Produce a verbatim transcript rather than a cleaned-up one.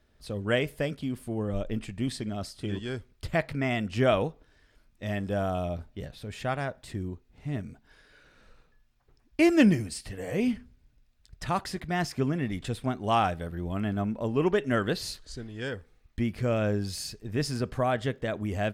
So, Ray, thank you for uh, introducing us to yeah, yeah. Tech Man Joe. And, uh, yeah, so shout out to him. In the news today, Toxic Masculinity just went live, everyone, and I'm a little bit nervous. It's in the air. Because this is a project that we have